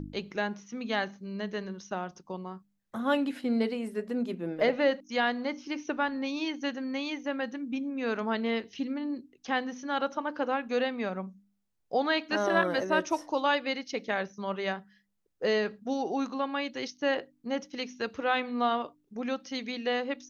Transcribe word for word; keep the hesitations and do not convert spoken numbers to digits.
eklentisi mi gelsin, ne denirse artık ona. Hangi filmleri izledim gibi mi? Evet, yani Netflix'te ben neyi izledim neyi izlemedim bilmiyorum. Hani filmin kendisini aratana kadar göremiyorum. Onu ekleseler Aa, mesela çok evet. kolay veri çekersin oraya. Ee, bu uygulamayı da işte Netflix'le, Prime'la, Blue T V'le hepsi